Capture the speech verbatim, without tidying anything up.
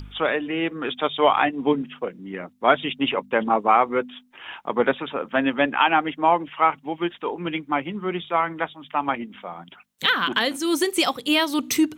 zu erleben, ist das so ein Wunsch von mir. Weiß ich nicht, ob der mal wahr wird. Aber das ist, wenn, wenn einer mich morgen fragt, wo willst du unbedingt mal hin, würde ich sagen, lass uns da mal hinfahren. Ah, also sind Sie auch eher so Typ